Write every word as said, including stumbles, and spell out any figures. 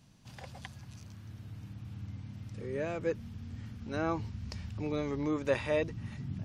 There you have it. Now I'm going to remove the head.